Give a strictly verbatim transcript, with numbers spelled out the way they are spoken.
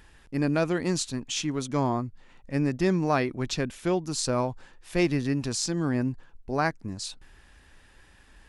In another instant she was gone, and the dim light which had filled the cell faded into cimmering blackness.